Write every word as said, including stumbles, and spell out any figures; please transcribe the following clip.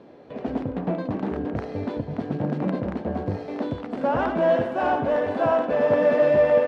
Zambe, zambe, zambe.